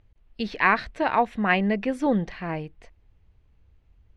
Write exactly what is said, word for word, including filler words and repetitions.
Ich achte auf meine Gesundheit.